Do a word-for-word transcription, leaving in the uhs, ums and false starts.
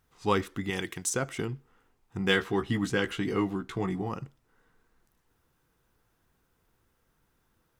life began at conception, and therefore he was actually over twenty-one.